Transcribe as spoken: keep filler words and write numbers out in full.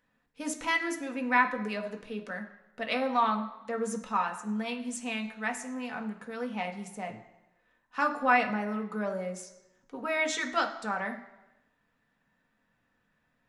His pen was moving rapidly over the paper, but ere long there was a pause, and laying his hand caressingly on the curly head, he said, "How quiet my little girl is! But where is your book, daughter?"